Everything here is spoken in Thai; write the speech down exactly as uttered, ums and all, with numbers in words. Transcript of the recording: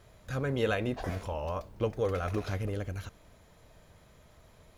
ถ้าไม่มีอะไรนี่ผมขอรบกวนเวลาลูกค้าแค่นี้แล้วกันนะครับ